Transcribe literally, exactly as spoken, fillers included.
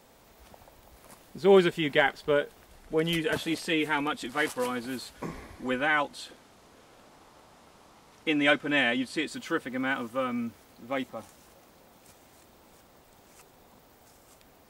There's always a few gaps, but when you actually see how much it vaporizes without in the open air, you'd see it's a terrific amount of um, vapor.